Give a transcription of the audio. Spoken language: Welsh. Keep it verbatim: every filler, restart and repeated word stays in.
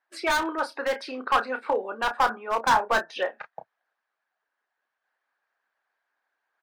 Iawn os bydde ti'n codi'r ffôn a ffonio pawb adre.